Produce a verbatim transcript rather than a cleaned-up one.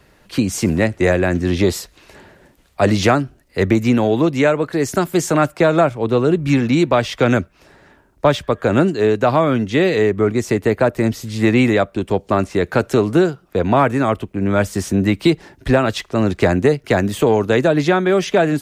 iki isimle değerlendireceğiz. Alican Ebedinoğlu, Diyarbakır Esnaf ve Sanatkarlar Odaları Birliği Başkanı. Başbakanın daha önce bölge S T K temsilcileriyle yaptığı toplantıya katıldı ve Mardin Artuklu Üniversitesi'ndeki plan açıklanırken de kendisi oradaydı. Alican Bey, hoş geldiniz.